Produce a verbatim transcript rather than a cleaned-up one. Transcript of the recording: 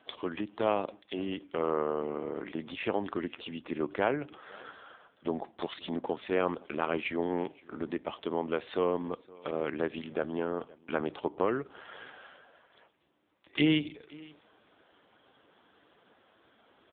l'État et euh, les différentes collectivités locales. Donc pour ce qui nous concerne, la région, le département de la Somme, euh, la ville d'Amiens, la métropole. Et